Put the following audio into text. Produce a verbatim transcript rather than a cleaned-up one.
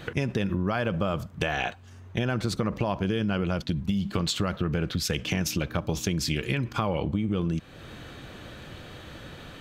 and then right above that. And I'm just going to plop it in. I will have to deconstruct, or better to say cancel a couple things here. In power, we will need